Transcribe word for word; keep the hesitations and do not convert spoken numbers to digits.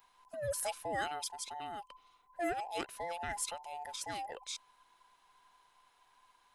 Except for it is Mister Nerd, who delightfully mastered the English language.